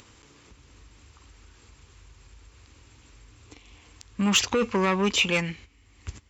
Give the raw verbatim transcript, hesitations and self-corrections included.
мужской половой член.